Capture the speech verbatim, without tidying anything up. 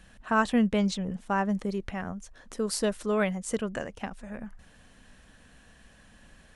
Harter and Benjamin five and thirty pounds, till Sir Florian had settled that account for her.